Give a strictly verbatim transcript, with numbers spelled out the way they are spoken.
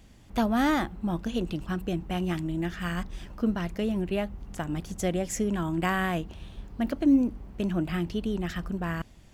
แต่ว่าหมอก็เห็นถึงความเปลี่ยนแปลงอย่างหนึ่งนะคะคุณบาสก็ยังเรียกสามารถที่จะเรียกชื่อน้องได้มันก็เป็นเป็นหนทางที่ดีนะคะคุณบาส